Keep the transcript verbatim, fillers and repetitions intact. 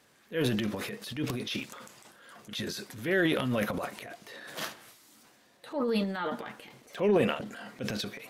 There's a duplicate. It's a duplicate sheep, which is very unlike a black cat. Totally not a black cat. Totally not, but that's okay.